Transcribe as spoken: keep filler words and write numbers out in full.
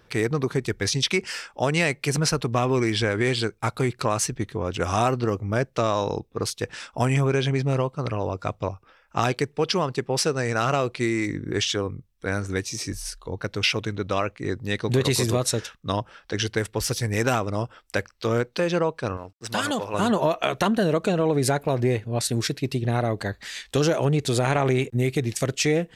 Keď jednoduché tie pesničky, oni aj keď sme sa tu bavili, že vieš, že ako ich klasifikovať, že hard rock, metal, proste, oni hovoria, že my sme rock'n'rollová kapela. A aj keď počúvam tie posledné nahrávky, ešte z dvetisíc, koľka to Shot in the Dark je niekoľko dvetisícdvadsať. Rokov. No, takže to je v podstate nedávno, tak to je, to je že rock'n'roll. Áno, áno, tam ten rock'n'rollový základ je vlastne u všetkých tých nahrávkach. To, že oni to zahrali niekedy tvrdšie,